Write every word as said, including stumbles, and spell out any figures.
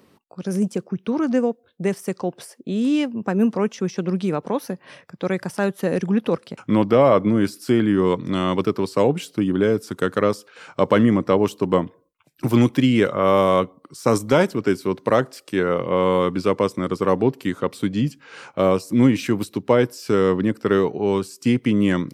развития культуры DevOps, DevSecOps и, помимо прочего, еще другие вопросы, которые касаются регуляторки. Но да, одной из целей вот этого сообщества является как раз, помимо того, чтобы внутри э, создать вот эти вот практики э, безопасной разработки, их обсудить, э, ну, еще выступать в некоторой степени